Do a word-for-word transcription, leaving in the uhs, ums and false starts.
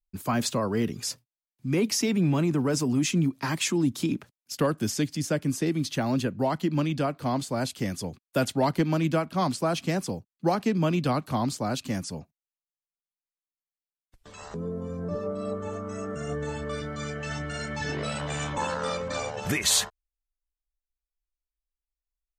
and five-star ratings. Make saving money the resolution you actually keep. Start the sixty-second savings challenge at rocketmoney.com slash cancel. That's rocketmoney.com slash cancel. rocketmoney.com slash cancel. This